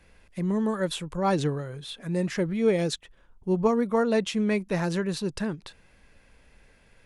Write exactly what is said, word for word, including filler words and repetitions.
A murmur of surprise arose, and then Trabue asked, "Will Beauregard let you make the hazardous attempt?"